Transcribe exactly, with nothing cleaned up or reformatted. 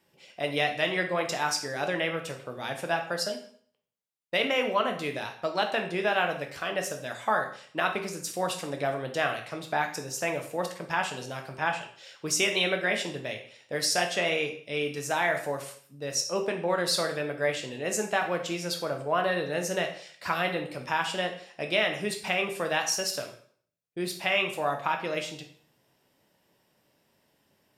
and yet then you're going to ask your other neighbor to provide for that person. They may want to do that, but let them do that out of the kindness of their heart, not because it's forced from the government down. It comes back to this thing of forced compassion is not compassion. We see it in the immigration debate. There's such a, a desire for f- this open border sort of immigration. And isn't that what Jesus would have wanted? And isn't it kind and compassionate? Again, who's paying for that system? Who's paying for our population to